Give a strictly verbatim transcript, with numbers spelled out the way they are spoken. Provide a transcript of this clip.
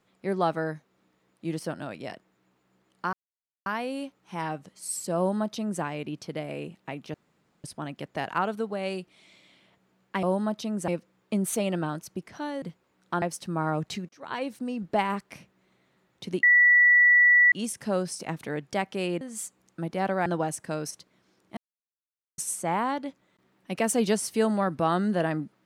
your lover. You just don't know it yet. I, I have so much anxiety today. I just, just want to get that out of the way. I have so much anxiety, I have insane amounts, because on lives tomorrow to drive me back to the East Coast after a decade. My dad around the West Coast. And I'm sad. I guess I just feel more bummed that I'm